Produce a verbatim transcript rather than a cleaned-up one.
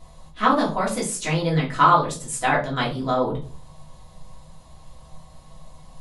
How the horses strained in their collars to start the mighty load.